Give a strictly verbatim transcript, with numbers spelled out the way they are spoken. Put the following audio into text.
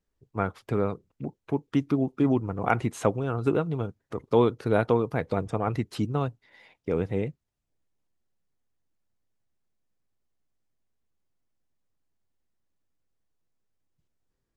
mà thường bút bút pitbull pitbull mà nó ăn thịt sống thì nó dữ lắm, nhưng mà tôi, tôi thực ra tôi cũng phải toàn cho nó ăn thịt chín thôi, kiểu như thế.